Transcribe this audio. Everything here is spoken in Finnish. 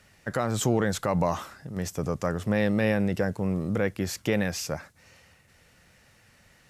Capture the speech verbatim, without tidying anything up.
Tämä on se suurin skaba, mistä tota, koska meidän, meidän ikään kuin breakki-skenessä